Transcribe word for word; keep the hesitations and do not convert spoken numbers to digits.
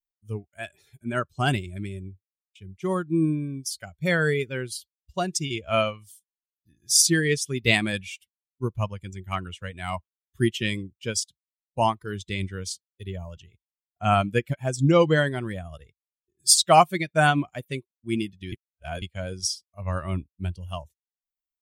the and there are plenty. I mean, Jim Jordan, Scott Perry. There's plenty of seriously damaged Republicans in Congress right now preaching just bonkers, dangerous ideology um, that has no bearing on reality. Scoffing at them, I think we need to do that because of our own mental health.